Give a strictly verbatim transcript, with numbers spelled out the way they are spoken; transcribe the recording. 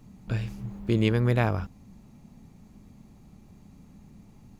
เอ้ยปีนี้แม่งไม่ได้ว่ะ